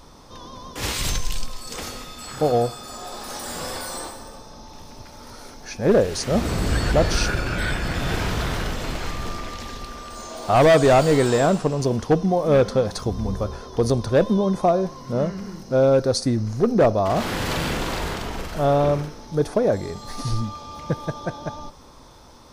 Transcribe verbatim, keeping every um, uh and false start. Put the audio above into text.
Oh oh. Schnell der ist, ne? Klatsch. Aber wir haben ja gelernt von unserem Truppen, äh, Truppenunfall, von unserem Treppenunfall, ne, äh, dass die wunderbar ähm, mit Feuer gehen.